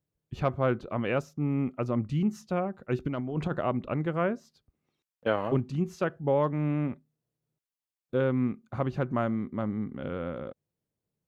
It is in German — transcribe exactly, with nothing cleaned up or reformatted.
ich habe halt am ersten, also am Dienstag, also ich bin am Montagabend angereist. Ja. Und Dienstagmorgen ähm, habe ich halt meinem, meinem äh,